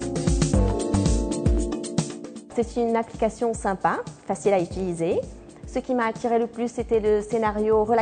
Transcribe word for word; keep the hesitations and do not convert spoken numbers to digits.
C'est une application sympa, facile à utiliser. Ce qui m'a attiré le plus, c'était le scénario relaxant.